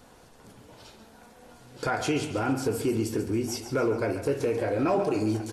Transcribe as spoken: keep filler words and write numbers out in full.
ca acești bani să fie distribuiți la localitățile care n-au primit